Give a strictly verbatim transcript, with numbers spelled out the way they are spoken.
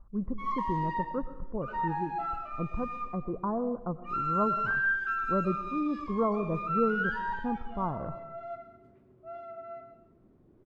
We took shipping at the first port we reached, and touched at the Isle of Roja, where the trees grow that build campfire.